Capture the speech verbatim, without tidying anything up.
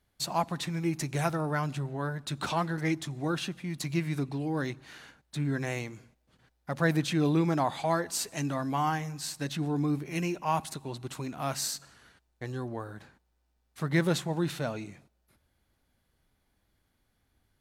this opportunity to gather around your word, to congregate, to worship you, to give you the glory to your name. I pray that you illumine our hearts and our minds, that you remove any obstacles between us and your word. Forgive us where we fail you.